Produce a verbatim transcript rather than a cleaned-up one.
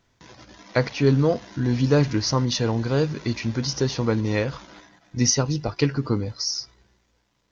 Actuellement, le village de Saint-Michel-en-Grève est une petite station balnéaire, desservie par quelques commerces.